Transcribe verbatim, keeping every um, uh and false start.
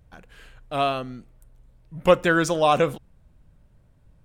Um, but there is a lot of